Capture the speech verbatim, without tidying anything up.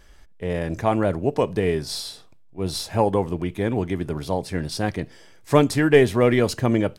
And Conrad Whoop-Up Days was held over the weekend. We'll give you the results here in a second. Frontier Days Rodeo is coming up